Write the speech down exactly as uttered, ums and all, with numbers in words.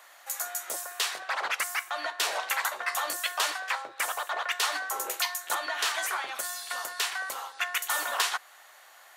I'm the, I'm, I'm, I'm, I'm the hottest fire.